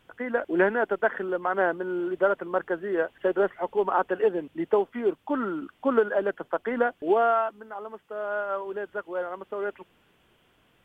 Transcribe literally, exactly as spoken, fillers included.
ثقيلة، ولهنا تدخل معناها من الإدارات المركزية سيد رئيس الحكومة أعطى الإذن لتوفير كل كل الآلات الثقيلة، ومن على مستوى ولاية زغوان على مستوى ولاية